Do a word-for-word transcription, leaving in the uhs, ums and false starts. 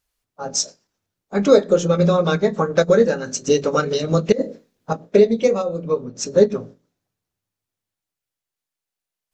আচ্ছা, একটু ওয়েট করছো, আমি তোমার মাকে ফোনটা করে জানাচ্ছি যে তোমার মেয়ের মধ্যে আহ, প্রেমিকের ভাব উদ্ভব হচ্ছে, তাই তো?